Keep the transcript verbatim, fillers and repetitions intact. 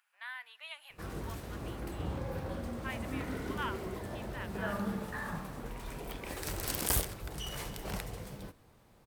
หน้านี้ก็ยังเห็นตัวปกติดีใครจะไปรู้ล่ะคิดแบบนั้น